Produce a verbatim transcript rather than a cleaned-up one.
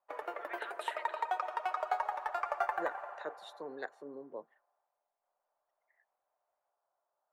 ما بيتحطش فيه توم؟ لأ، ما بيتحطش توم لأ في الممبار.